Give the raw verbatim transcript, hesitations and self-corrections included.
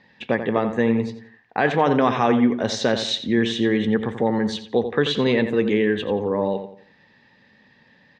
perspective on things. I just wanted to know how you assess your series and your performance, both personally and for the Gators overall.